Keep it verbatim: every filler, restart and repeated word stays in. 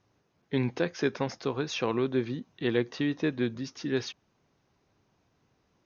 Une taxe est instaurée sur l'eau-de-vie et l'activité de distillation.